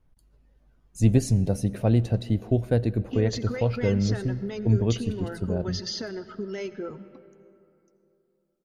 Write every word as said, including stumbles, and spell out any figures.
Sie wissen, dass Sie qualitativ hochwertige Projekte vorstellen müssen, um berücksichtigt zu werden.